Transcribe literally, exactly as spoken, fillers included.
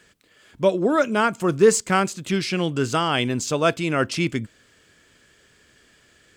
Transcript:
But were it not for this constitutional design in selecting our chief executive,